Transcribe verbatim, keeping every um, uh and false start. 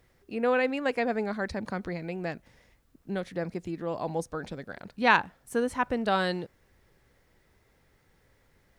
You know what I mean? Like, I'm having a hard time comprehending that Notre Dame Cathedral almost burnt to the ground. Yeah. So this happened on